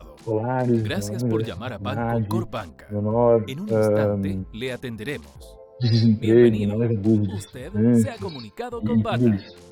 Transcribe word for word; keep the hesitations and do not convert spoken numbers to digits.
Polaris, Gracias por llamar a Banco Corpbanca. En un instante um, le atenderemos. Bienvenido. Usted se ha comunicado con Bata.